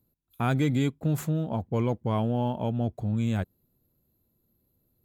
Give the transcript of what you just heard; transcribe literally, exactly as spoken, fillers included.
Agége kún fún ọ̀pọ̀lọpọ̀ àwọn ọmọkùnrin àti